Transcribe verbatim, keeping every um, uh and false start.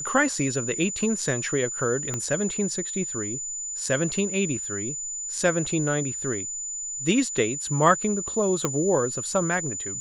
The crises of the eighteenth century occurred in seventeen sixty-three, seventeen eighty-three, seventeen ninety-three, these dates marking the close of wars of some magnitude.